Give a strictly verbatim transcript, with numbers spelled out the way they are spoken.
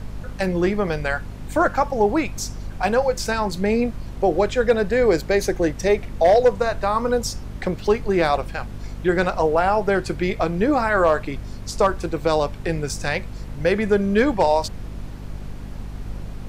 and leave them in there for a couple of weeks. I know it sounds mean, but what you're going to do is basically take all of that dominance completely out of him. You're going to allow there to be a new hierarchy start to develop in this tank. Maybe the new boss